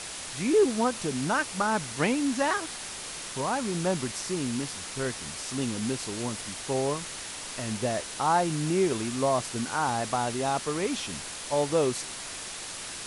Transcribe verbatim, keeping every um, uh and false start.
Do you want to knock my brains out? For I remembered seeing Missus Perkins sling a missile once before, and that I nearly lost an eye by the operation, although